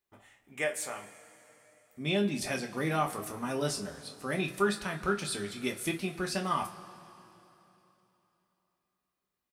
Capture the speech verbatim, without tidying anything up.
Get some. MeUndies has a great offer for my listeners. For any first-time purchasers, you get fifteen percent off